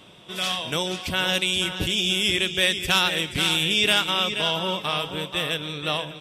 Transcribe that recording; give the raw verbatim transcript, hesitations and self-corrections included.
نوکری پیر به تعبیر ابا عبدالله